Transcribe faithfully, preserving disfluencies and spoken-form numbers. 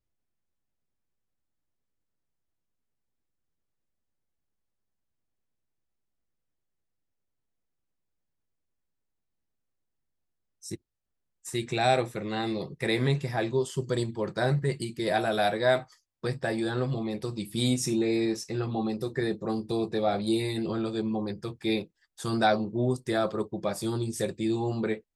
Sí, sí, claro, Fernando. Créeme que es algo súper importante y que a la larga, pues te ayuda en los momentos difíciles, en los momentos que de pronto te va bien o en los de momentos que son de angustia, preocupación, incertidumbre.